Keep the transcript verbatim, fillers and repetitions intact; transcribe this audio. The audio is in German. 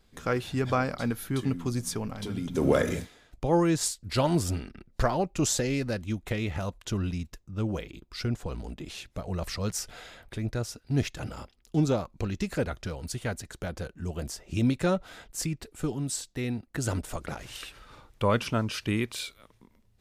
Frankreich hierbei eine führende Position einnimmt. Boris Johnson, proud to say that U K helped to lead the way. Schön vollmundig. Bei Olaf Scholz klingt das nüchterner. Unser Politikredakteur und Sicherheitsexperte Lorenz Hemiker zieht für uns den Gesamtvergleich. Deutschland steht